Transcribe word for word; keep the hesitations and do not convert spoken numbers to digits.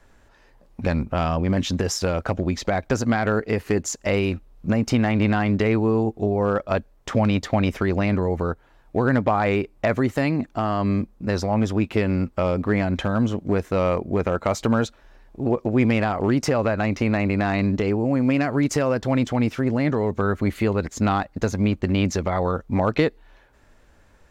Again, uh, we mentioned this a couple weeks back. Doesn't matter if it's a nineteen ninety-nine Daewoo or a twenty twenty-three Land Rover. We're going to buy everything um, as long as we can uh, agree on terms with uh, with our customers. W- we may not retail that nineteen ninety-nine Daewoo. We may not retail that twenty twenty-three Land Rover if we feel that it's not, it doesn't meet the needs of our market.